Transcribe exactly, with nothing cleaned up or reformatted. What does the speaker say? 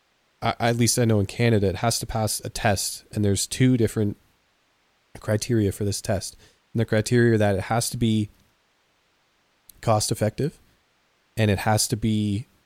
I, at least I know in Canada, it has to pass a test, and there's two different criteria for this test. And the criteria that it has to be cost effective, and it has to be